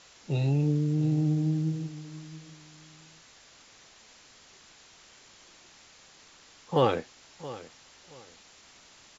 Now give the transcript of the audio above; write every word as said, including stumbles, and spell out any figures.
うーん。はい。